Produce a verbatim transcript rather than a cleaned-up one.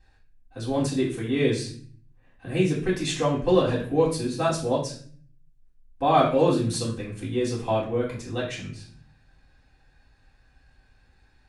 Has wanted it for years. And he's a pretty strong pull at headquarters, that's what. Barr owes him something for years of hard work at elections.